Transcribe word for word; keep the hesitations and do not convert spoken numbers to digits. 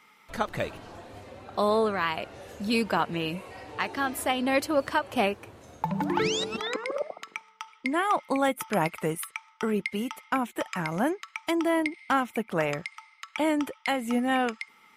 Cupcake. All right, you got me. I can't say no to a cupcake. Now let's practice. Repeat after Alan and then after Claire. And as you know,